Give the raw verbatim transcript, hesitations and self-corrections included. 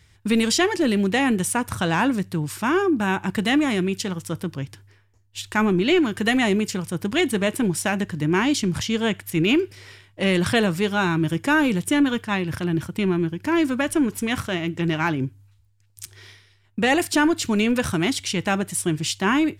ונרשמת ללימודי הנדסת חלל ותעופה באקדמיה הימית של ארצות הברית. כמה מילים, האקדמיה הימית של ארצות הברית זה בעצם מוסד אקדמי שמכשיר קצינים לחיל האוויר האמריקאי, לצי האמריקאי, לחיל הנחתים האמריקאי, ובעצם מצמיח גנרלים. ב-אלף תשע מאות שמונים וחמש, כשהיא הייתה בת עשרים ושתיים,